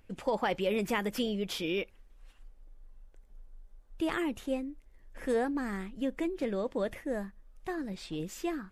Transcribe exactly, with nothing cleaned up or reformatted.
破坏别人家的金鱼池。第二天，河马又跟着罗伯特到了学校。